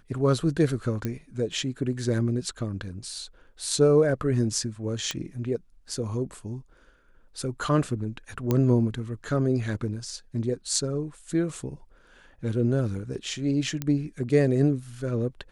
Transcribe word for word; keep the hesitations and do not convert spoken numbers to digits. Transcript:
It was with difficulty that she could examine its contents. So apprehensive was she, and yet so hopeful, so confident at one moment of her coming happiness, and yet so fearful at another that she should be again enveloped